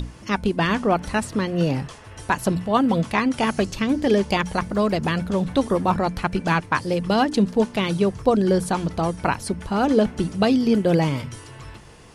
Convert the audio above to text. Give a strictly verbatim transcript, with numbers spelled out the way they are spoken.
អភិបាលរដ្ឋ Tasmania បកសម្ព័ន្ធបង្កើនការប្រឆាំងទៅលើការផ្លាស់ប្ដូរដែលបានគ្រោងទុករបស់រដ្ឋាភិបាលបក Labor ចំពោះការយកពន្ធលើសម្បត្តិប្រាក់ Super លើសពីបីលានដុល្លារ